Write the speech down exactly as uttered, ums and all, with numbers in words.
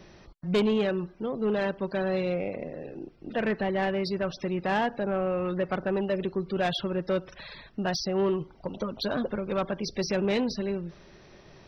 Veníem, no?, d'una època de, de retallades i d'austeritat. En el Departament d'Agricultura, sobretot, va ser un, com tots, eh? però que va patir especialment. Se li